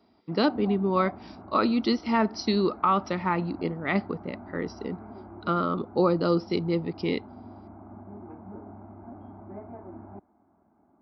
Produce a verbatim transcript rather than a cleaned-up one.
up anymore, or you just have to alter how you interact with that person um, or those significant